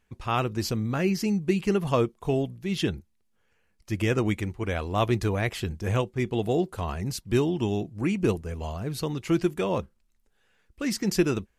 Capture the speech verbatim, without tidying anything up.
part of this amazing beacon of hope called Vision. Together we can put our love into action to help people of all kinds build or rebuild their lives on the truth of God. Please consider the